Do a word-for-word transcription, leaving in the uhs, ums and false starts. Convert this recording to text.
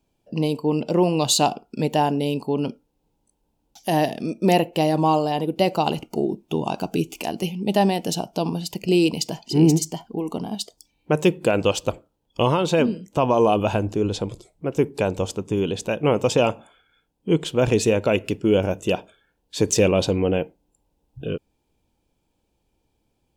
niin kuin rungossa mitään niin kuin, ää, merkkejä ja malleja, niin kuin dekaalit puuttuu aika pitkälti. Mitä mieltä sä oot tuommoisesta kliinistä, siististä mm. ulkonäöstä? Mä tykkään tosta. Onhan se mm. tavallaan vähän tylsä, mutta mä tykkään tosta tyylistä. No tosiaan yksi värisiä kaikki pyörät ja sitten siellä on semmoinen